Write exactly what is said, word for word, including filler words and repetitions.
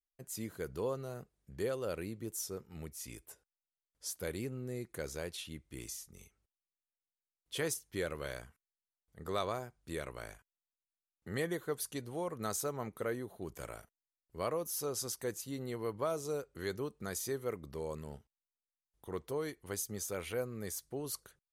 Тихо дона, бела рыбица мутит. Старинные казачьи песни. Часть первая. Глава первая. Мелеховский двор на самом краю хутора. Воротца со скотиньего база ведут на север к Дону. Крутой восьмисаженный спуск